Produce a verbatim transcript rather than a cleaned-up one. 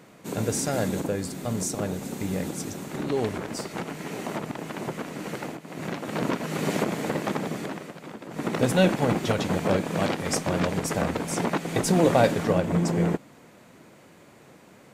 and the sound of those unsilent V eights is glorious. There's no point judging a boat like this by modern standards. It's all about the driving experience.